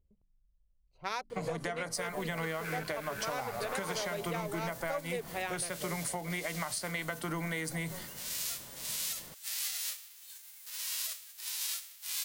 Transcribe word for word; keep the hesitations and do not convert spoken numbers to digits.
hogy Debrecen ugyanolyan, mint egy nagy család. Közösen tudunk ünnepelni, össze tudunk fogni, egymás szemébe tudunk nézni.